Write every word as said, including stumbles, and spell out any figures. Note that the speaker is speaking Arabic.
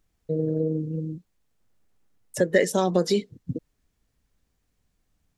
أمم، تصدقي صعبة دي.